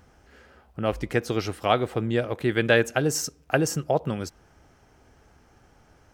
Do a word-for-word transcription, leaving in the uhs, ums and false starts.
Und auf die ketzerische Frage von mir, okay, wenn da jetzt alles, alles in Ordnung ist,